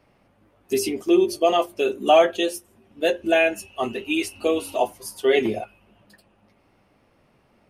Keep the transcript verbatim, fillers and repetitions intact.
This includes one of the largest wetlands on the east coast of Australia.